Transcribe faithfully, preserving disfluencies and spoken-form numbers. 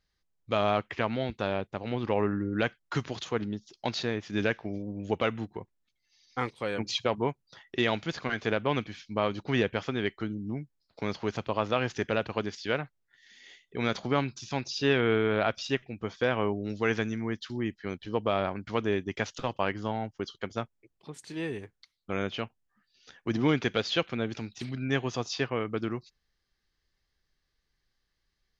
bah clairement, t'as, t'as vraiment genre, le, le lac que pour toi, limite, entier. Et c'est des lacs où on voit pas le bout, quoi. Donc Incroyable. super beau. Et en plus, quand on était là-bas, on a pu, bah du coup, il y a personne avec que nous, qu'on a trouvé ça par hasard et c'était pas la période estivale. Et on a trouvé un petit sentier euh, à pied qu'on peut faire euh, où on voit les animaux et tout. Et puis on a pu voir, bah, on a pu voir des, des castors par exemple ou des trucs comme ça Trop stylé. dans la nature. Au début, on n'était pas sûr, puis on a vu ton petit bout de nez ressortir euh, bas de l'eau.